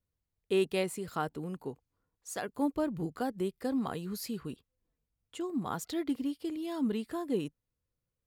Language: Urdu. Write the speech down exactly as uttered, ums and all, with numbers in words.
ایک ایسی خاتون کو سڑکوں پر بھوکا دیکھ کر مایوسی ہوئی جو ماسٹر ڈگری کے لیے امریکہ گئی۔